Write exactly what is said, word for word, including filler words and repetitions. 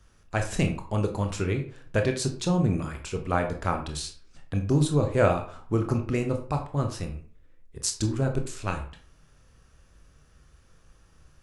"I think, on the contrary, that it's a charming night," replied the Countess, "and those who are here will complain of but one thing. It's too rapid flight."